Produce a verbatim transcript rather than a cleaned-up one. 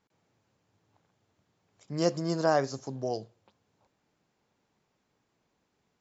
нет мне не нравится футбол